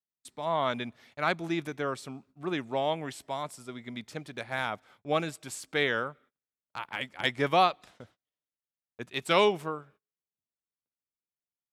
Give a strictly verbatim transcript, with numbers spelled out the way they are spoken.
respond. And, and I believe that there are some really wrong responses that we can be tempted to have. One is despair. I, I, I give up. It, it's over.